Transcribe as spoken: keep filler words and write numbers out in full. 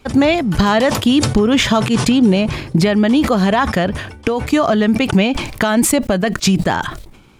में भारत की पुरुष हॉकी टीम ने जर्मनी को हराकर टोक्यो ओलंपिक में कांस्य पदक जीता।